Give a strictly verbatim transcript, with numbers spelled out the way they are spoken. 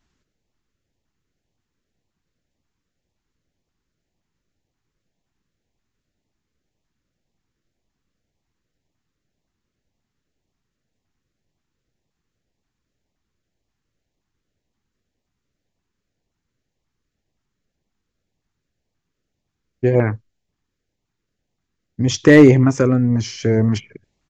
ياه. مش تايه مثلا، مش مش